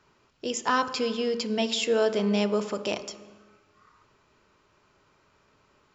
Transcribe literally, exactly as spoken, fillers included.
It's up to you to make sure they never forget.